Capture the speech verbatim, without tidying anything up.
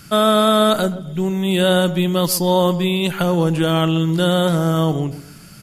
الدنيا بمصابيح وجعلناها رجوما